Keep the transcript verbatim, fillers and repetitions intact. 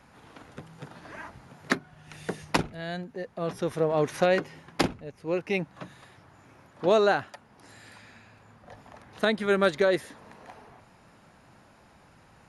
And also from outside it's working. Voila! Thank you very much, guys.